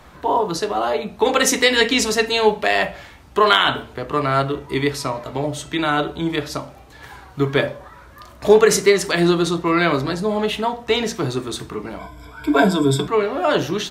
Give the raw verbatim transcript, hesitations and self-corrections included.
Pô, você vai lá e compra esse tênis aqui se você tem o pé pronado. Pé pronado, eversão, tá bom? Supinado e inversão do pé. Compra esse tênis que vai resolver os seus problemas, mas normalmente não é o tênis que vai resolver o seu problema. O que vai resolver o seu problema é o ajuste